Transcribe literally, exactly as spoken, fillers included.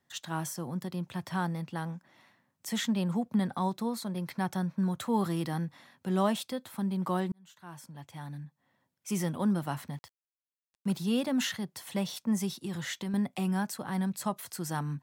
Straße unter den Platanen entlang, zwischen den hupenden Autos und den knatternden Motorrädern, beleuchtet von den goldenen Straßenlaternen. Sie sind unbewaffnet. Mit jedem Schritt flechten sich ihre Stimmen enger zu einem Zopf zusammen,